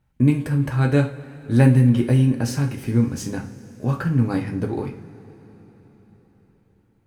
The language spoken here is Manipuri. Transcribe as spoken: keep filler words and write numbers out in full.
ꯅꯤꯡꯊꯝꯊꯥꯗ ꯂꯟꯗꯟꯒꯤ ꯑꯏꯪ-ꯑꯁꯥꯒꯤ ꯐꯤꯚꯝ ꯑꯁꯤꯅ ꯋꯥꯈꯟ ꯅꯨꯡꯉꯥꯏꯍꯟꯗꯕ ꯑꯣꯏ꯫